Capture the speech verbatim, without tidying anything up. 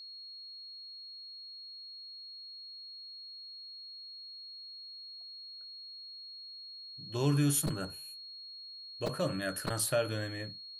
Doğru diyorsun da bakalım ya transfer dönemi.